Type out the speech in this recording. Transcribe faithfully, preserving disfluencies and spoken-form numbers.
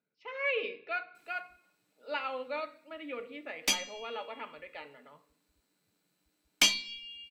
ใช่ก็ก็เราก็ไม่ได้โยนขี้ใส่ใครเพราะว่าเราก็ทำมาด้วยกันนะเนาะ